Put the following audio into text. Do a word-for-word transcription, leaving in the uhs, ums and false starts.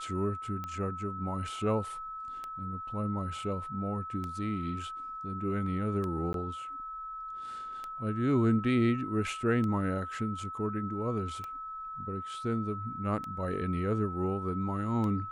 exhort to judge of myself, and apply myself more to these than to any other rules. I do indeed restrain my actions according to others, but extend them not by any other rule than my own.